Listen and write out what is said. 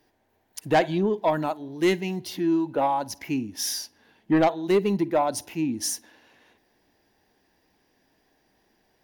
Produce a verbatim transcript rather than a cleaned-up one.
that you are not living to God's peace. You're not living to God's peace.